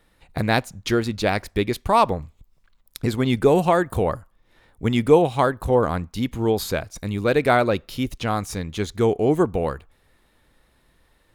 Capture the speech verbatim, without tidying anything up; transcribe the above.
And that's Jersey Jack's biggest problem, is when you go hardcore, when you go hardcore on deep rule sets and you let a guy like Keith Johnson just go overboard,